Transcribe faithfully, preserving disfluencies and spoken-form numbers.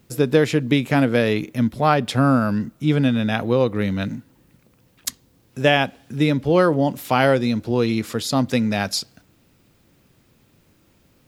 that there should be kind of a implied term, even in an at-will agreement, that the employer won't fire the employee for something that's